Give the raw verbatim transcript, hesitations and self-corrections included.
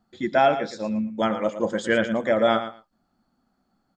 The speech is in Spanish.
digital, que son, bueno, las profesiones, ¿no? Que ahora